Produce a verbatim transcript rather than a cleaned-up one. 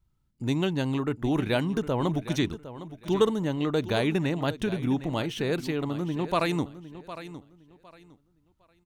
നിങ്ങൾ ഞങ്ങളുടെ ടൂർ രണ്ട് തവണ ബുക്ക് ചെയ്തു, തുടർന്ന് ഞങ്ങളുടെ ഗൈഡിനെ മറ്റൊരു ഗ്രൂപ്പുമായി ഷെയർ ചെയ്യണമെന്ന് നിങ്ങൾ പറയുന്നു.